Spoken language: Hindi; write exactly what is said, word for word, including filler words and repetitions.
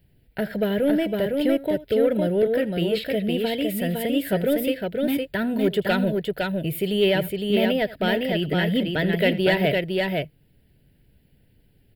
अखबारों में तथ्यों को तोड़ मरोड़ कर पेश करने वाली सनसनी खबरों से खबरों से तंग हो चुका हूँ हो चुका हूँ इसलिए अब मैंने अखबार खरीदना ही बंद कर दिया है कर दिया है